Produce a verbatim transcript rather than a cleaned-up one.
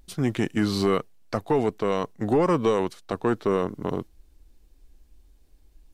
родственники из такого-то города, вот в такой-то